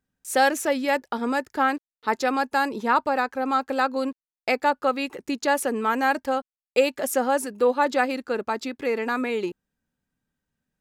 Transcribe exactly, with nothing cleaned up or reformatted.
Sir Syed Ahmed Khan हाच्या मतान ह्या पराक्रमाक लागून एका कवीक तिच्या सन्मानार्थ एक सहज दोहा जाहीर करपाची प्रेरणा मेळ्ळी.